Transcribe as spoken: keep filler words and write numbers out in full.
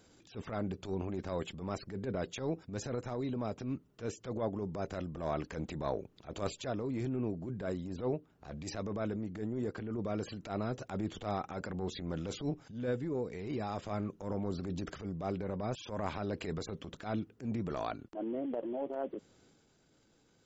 ስፍራ እንድትሆን ሁኔታዎች በማስገደዳቸው መሰረታዊ ልማትም ተስተጓጉሎባታል ብለዋል ከንቲባው። አቶ አስቻለው ይህንኑ ጉዳይ ይዘው አዲስ አበባ ለሚገኙ የክልሉ ባለስልጣናት አቤቱታ አቅርበው ሲመለሱ ለቪኦኤ የአፋን ኦሮሞ ዝግጅት ክፍል ባልደረባ ሶራ ሐለኬ በሰጡት ቃል እንዲህ ብለዋል።